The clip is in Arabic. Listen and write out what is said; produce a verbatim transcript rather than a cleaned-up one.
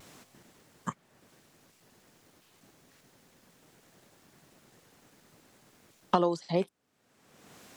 خلاص هات